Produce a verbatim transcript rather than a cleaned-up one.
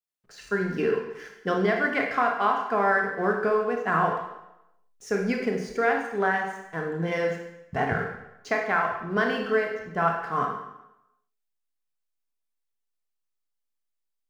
for you. You'll never get caught off guard or go without, so you can stress less and live better. Check out money grit dot com.